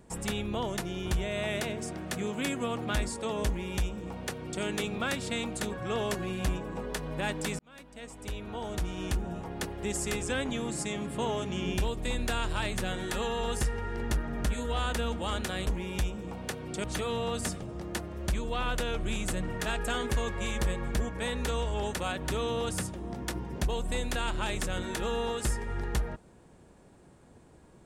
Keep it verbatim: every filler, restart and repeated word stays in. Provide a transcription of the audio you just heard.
Testimony, yes, you rewrote my story, turning my shame to glory. That is my testimony. This is a new symphony. Both in the highs and lows, you are the one I read. Chose, you are the reason that I'm forgiven. Upendo overdose. Both in the highs and lows.